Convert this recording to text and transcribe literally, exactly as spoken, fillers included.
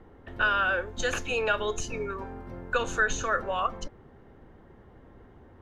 Um, just being able to go for a short walk